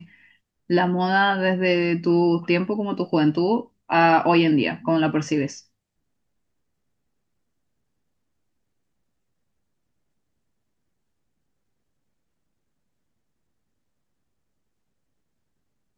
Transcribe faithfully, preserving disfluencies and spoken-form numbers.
la moda desde tu tiempo como tu juventud a hoy en día, cómo la percibes.